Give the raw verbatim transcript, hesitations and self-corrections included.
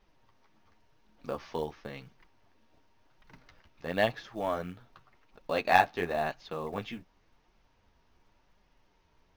the full thing. The next one, like after that, so once you